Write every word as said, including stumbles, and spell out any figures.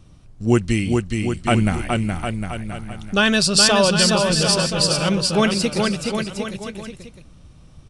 would be would be, would be a, nine. A, nine. a nine. A nine. Nine is a nine solid number for this episode. I'm going to take going to take going to take